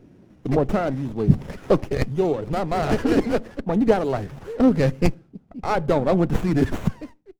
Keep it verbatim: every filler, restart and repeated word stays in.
The more time you waste. Okay. Yours, not mine. Come on, you got a life. Okay. I don't. I went to see this.